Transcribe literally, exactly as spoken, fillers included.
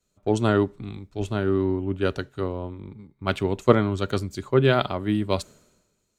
poznajú, poznajú ľudia, tak um, máte otvorenú, zákazníci chodia a vy vlastne